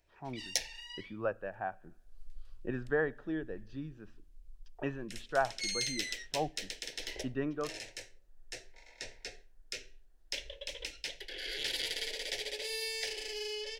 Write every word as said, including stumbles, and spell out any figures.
hungry if you let that happen. It is very clear that Jesus isn't distracted, but he is focused. He didn't go...